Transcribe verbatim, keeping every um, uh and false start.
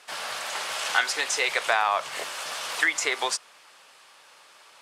I'm just gonna take about three tablespoons